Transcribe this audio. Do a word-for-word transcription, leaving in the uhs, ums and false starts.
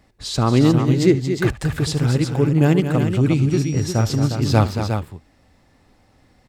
سامعین ہٕنٛزِ کتھٕ پھِسراریہِ کوٚر میانہِ کمزوری ہٕنٛدِس احساسس منٛز اضافہٕ۔